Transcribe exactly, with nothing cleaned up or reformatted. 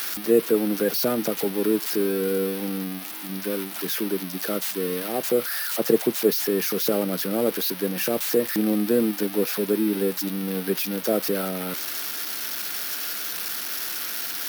De pe un versant a coborât un nivel destul de ridicat de apă, a trecut peste șoseaua națională, peste D N șapte, inundând gospodăriile din vecinătatea